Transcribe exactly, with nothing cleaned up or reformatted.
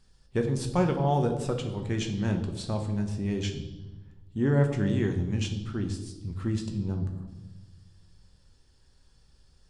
Yet in spite of all that such a vocation meant of self-renunciation, year after year the mission priests increased in number.